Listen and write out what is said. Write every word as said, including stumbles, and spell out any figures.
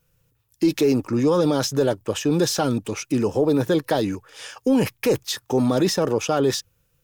y que incluyó, además de la actuación de Santos y los jóvenes del Cayo, un sketch con Marisa Rosales